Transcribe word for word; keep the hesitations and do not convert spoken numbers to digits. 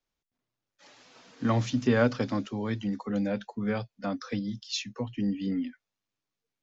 L'amphithéâtre est entouré d'une colonnade couverte d'un treillis qui supporte une vigne.